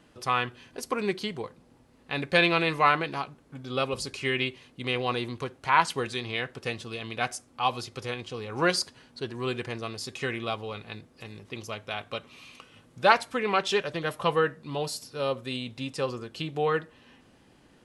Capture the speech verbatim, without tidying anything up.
time, let's put it in the keyboard. And depending on the environment, not the level of security, you may want to even put passwords in here, potentially. I mean, that's obviously potentially a risk, so it really depends on the security level and, and, and things like that. But that's pretty much it. I think I've covered most of the details of the keyboard.